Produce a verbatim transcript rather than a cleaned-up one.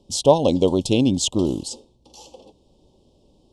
Installing the retaining screws.